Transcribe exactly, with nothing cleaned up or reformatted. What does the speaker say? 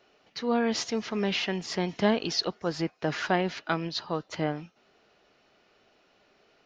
Tourist Information Center is opposite the Five Arms Hotel.